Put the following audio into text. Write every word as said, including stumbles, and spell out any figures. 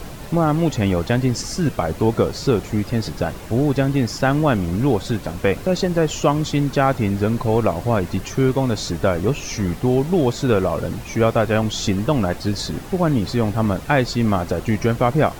木安目前有将近四百多个社区天使站，服务将近三万名弱势长辈。在现在双薪家庭、人口老化以及缺工的时代，有许多弱势的老人需要大家用行动来支持。不管你是用他们爱心马载具捐发票，